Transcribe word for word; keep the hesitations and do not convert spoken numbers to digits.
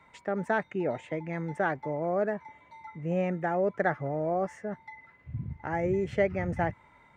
Estamos aqui, ó, chegamos agora, viemos da outra roça, aí chegamos aqui.